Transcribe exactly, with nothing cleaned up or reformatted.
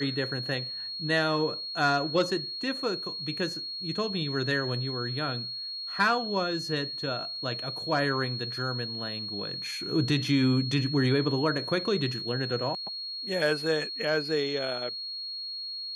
different thing. Now, uh, was it difficult, because you told me you were there when you were young. How was it uh, like acquiring the German language? Did you did were you able to learn it quickly? Did you learn it at all? Yeah, as a as a uh,